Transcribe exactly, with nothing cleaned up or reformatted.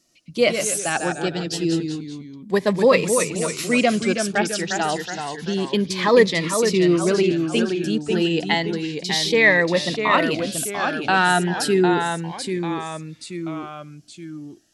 gifts, gifts that, that were given to you with a voice, with a voice you know, freedom, freedom to express, to express yourself, yourself, the intelligence, intelligence to really to think really deeply, deeply and to share with an audience, um, to um, to um, to um, to